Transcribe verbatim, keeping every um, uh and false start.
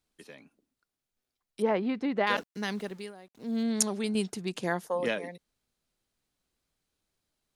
everything. Yeah, you do that, that and I'm going to be like, mm, we need to be careful yeah. here.